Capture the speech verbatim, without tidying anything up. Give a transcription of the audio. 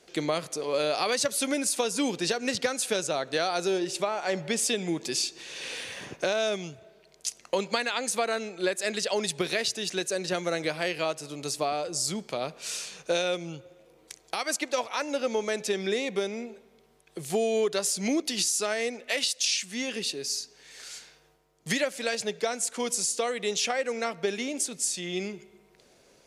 gemacht, aber ich habe es zumindest versucht. Ich habe nicht ganz versagt, ja, also ich war ein bisschen mutig. Ähm, und meine Angst war dann letztendlich auch nicht berechtigt. Letztendlich haben wir dann geheiratet und das war super. Ähm, aber es gibt auch andere Momente im Leben, wo das Mutigsein echt schwierig ist. Wieder vielleicht eine ganz kurze Story, die Entscheidung nach Berlin zu ziehen,